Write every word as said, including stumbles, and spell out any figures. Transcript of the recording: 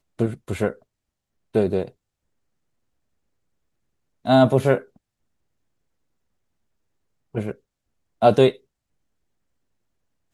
不是不是，对对，嗯、不是不是啊，对，